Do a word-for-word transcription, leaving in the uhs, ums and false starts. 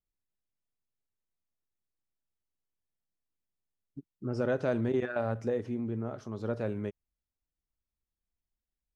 نظريات علميه، هتلاقي فيهم بيناقشوا نظريات علميه.